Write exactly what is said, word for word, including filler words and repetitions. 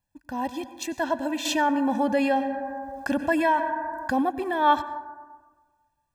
कार्यच्युतः भविष्यामि महोदय, कृपया कमपि न